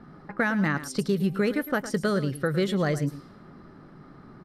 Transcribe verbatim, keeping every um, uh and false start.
background maps to give you greater flexibility for visualizing